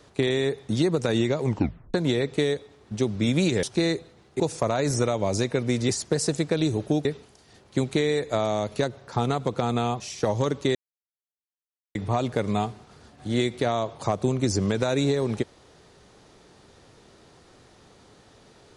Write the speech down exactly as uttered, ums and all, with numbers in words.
कि ये बताइएगा उनको ये है कि जो बीवी है उसके को फ़राइज़ ज़रा वाज़े कर दीजिए, स्पेसिफिकली हुकूक, क्योंकि क्या खाना पकाना, शौहर के देखभाल करना, ये क्या खातून की जिम्मेदारी है उनके